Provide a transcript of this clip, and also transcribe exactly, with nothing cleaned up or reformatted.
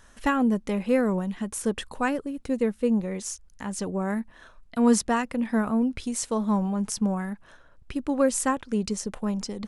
found that their heroine had slipped quietly through their fingers, as it were, and was back in her own peaceful home once more, people were sadly disappointed.